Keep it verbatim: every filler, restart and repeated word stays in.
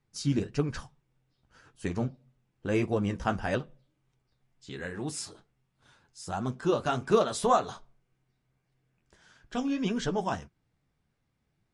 激烈的争吵。最终雷国民摊牌了，既然如此，咱们各干各的算了。张云明什么话也